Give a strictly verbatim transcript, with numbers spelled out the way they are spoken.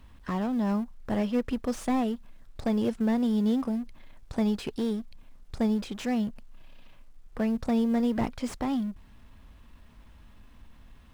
I don't know, but I hear people say, plenty of money in England, plenty to eat, plenty to drink, bring plenty money back to Spain.